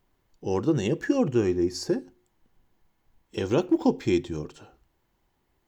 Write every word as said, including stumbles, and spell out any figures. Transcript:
Orada ne yapıyordu öyleyse? Evrak mı kopya ediyordu?